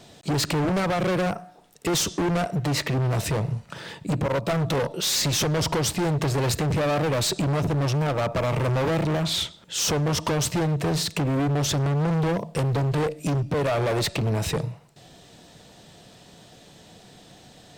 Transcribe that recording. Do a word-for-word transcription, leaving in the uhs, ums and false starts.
Y es que una barrera es una discriminación. Y por lo tanto, si somos conscientes de la existencia de barreras y no hacemos nada para removerlas, somos conscientes que vivimos en un mundo en donde impera la discriminación.